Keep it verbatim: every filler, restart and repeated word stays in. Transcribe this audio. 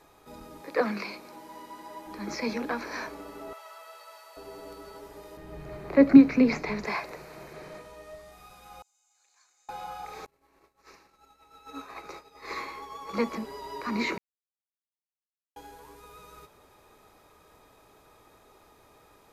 But only, don't say you love her. Let me at least have that. Let them punish me.